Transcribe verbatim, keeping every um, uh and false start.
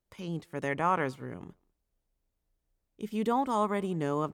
paint for their daughter's room. If you don't already know of